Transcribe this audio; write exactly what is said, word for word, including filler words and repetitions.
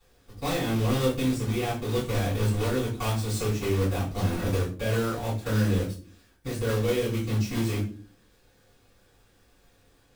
plan, one of the things that we have to look at is what are the costs associated with that plan? Are there better alternatives? Is there a way that we can choose a